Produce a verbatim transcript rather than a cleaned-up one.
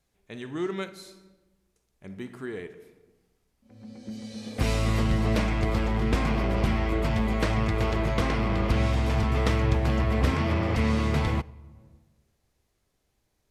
and your rudiments and be creative.